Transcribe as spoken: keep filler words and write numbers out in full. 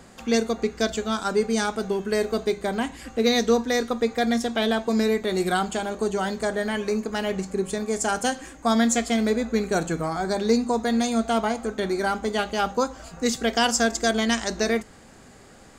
Player को pick कर चुका हूँ, अभी भी यहाँ पर दो प्लेयर को पिक करना है। लेकिन ये दो प्लेयर को पिक करने से पहले आपको मेरे टेलीग्राम चैनल को ज्वाइन कर लेना। लिंक मैंने डिस्क्रिप्शन के साथ साथ कमेंट सेक्शन में भी पिन कर चुका हूँ। अगर लिंक ओपन नहीं होता भाई तो टेलीग्राम पे जाके आपको इस प्रकार सर्च कर लेना एट द रेट